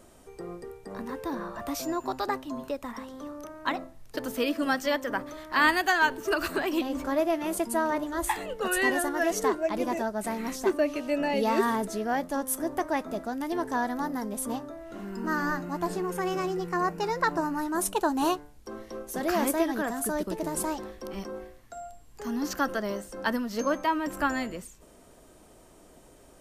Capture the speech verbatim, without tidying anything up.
あなたは私のことだけ見てたらいいよ。あれちょっとセリフ間違っちゃった。あなたは私のことだけ見て、えー、これで面接終わります。お疲れ様でした。ありがとうございました。ふざけてないです。いやー、地声と作った声ってこんなにも変わるもんなんですね。まあ私もそれなりに変わってるんだと思いますけどね。それでは最後に感想を言ってください。え楽しかったです。あでも地声ってあんまり使わないです。